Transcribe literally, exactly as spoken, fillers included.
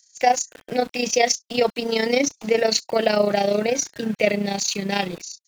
noticias y opiniones de los colaboradores internacionales.